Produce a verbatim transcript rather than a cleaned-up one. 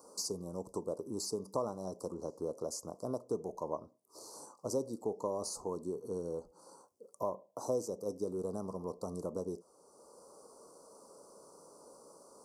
ilyen október őszén talán elkerülhetőek lesznek. Ennek több oka van. Az egyik oka az, hogy a helyzet egyelőre nem romlott annyira bevét.